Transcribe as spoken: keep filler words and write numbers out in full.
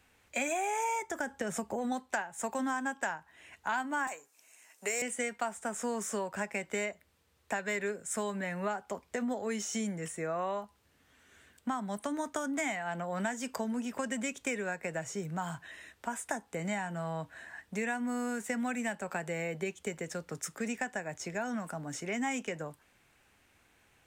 えーとかってそこ思った。そこのあなた。甘い。冷製パスタソースをかけて食べるそうめんはとっても美味しいんですよ。まあもともとね、あの同じ小麦粉でできているわけだし、まあパスタってね、あのデュラムセモリナとかでできててちょっと作り方が違うのかもしれないけど、